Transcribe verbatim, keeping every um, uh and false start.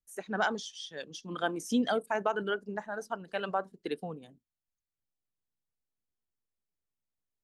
بس احنا بقى مش مش منغمسين قوي في حياه بعض لدرجه ان احنا نسهر نكلم بعض في التليفون يعني.